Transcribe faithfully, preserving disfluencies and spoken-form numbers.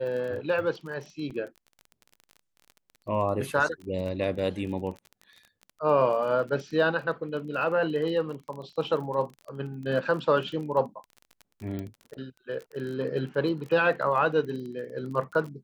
لعبة اسمها السيجا. اه مش عارفها، عارف. لعبة قديمة برضه. اه بس يعني احنا كنا بنلعبها اللي هي من خمستاشر مربع، من خمسة وعشرين مربع. مم. ال- ال- الفريق بتاعك او عدد ال- الماركات